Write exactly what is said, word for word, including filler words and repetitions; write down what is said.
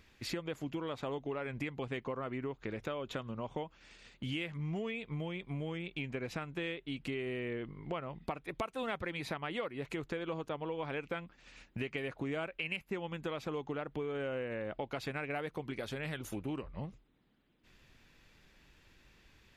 Visión de futuro la salud ocular en tiempos de coronavirus, que le he estado echando un ojo y es muy, muy, muy interesante y que, bueno, parte, parte de una premisa mayor, y es que ustedes los oftalmólogos alertan de que descuidar en este momento la salud ocular puede eh, ocasionar graves complicaciones en el futuro, ¿no?